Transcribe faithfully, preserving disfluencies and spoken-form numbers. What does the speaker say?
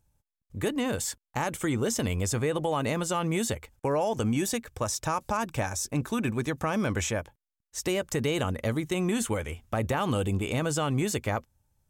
Good news. Ad-free listening is available on Amazon Music for all the music plus top podcasts included with your Prime membership. Stay up to date on everything newsworthy by downloading the Amazon Music app